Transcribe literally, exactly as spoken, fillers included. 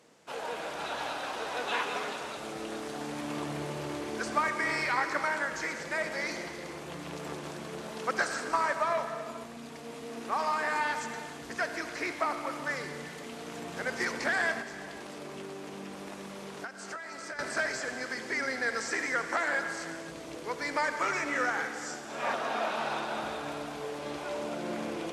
This might be our Commander-in-Chief's Navy, but this is my boat. And all I ask is that you keep up with me. And if you can't, that strange sensation you'll be feeling in the seat of your pants will be my boot in your ass.